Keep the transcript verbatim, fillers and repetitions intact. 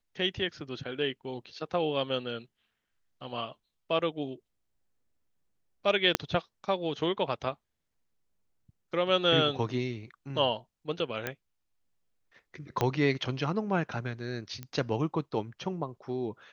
케이티엑스도 잘 돼 있고 기차 타고 가면은 아마 빠르고 빠르게 도착하고 좋을 것 같아. 그리고 그러면은 거기, 음, 어 먼저 말해. 근데 거기에 전주 한옥마을 가면은 진짜 먹을 것도 엄청 많고